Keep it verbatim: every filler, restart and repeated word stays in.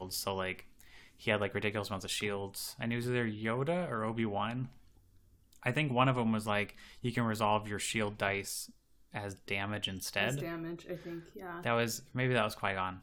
So like he had like ridiculous amounts of shields, and it was either Yoda or Obi-Wan. I think one of them was like you can resolve your shield dice as damage instead. As damage, I think, yeah. That was maybe that was Qui-Gon.